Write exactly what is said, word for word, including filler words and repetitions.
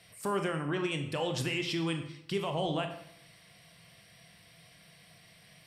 further and really indulge the issue and give a whole lot.